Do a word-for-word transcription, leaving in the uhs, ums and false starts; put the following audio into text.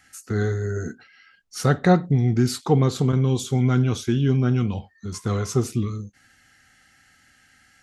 Este, saca un disco más o menos un año sí y un año no. Este, a veces lo-